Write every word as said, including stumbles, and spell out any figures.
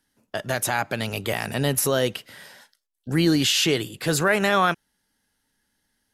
that's happening again. And it's like really shitty because right now I'm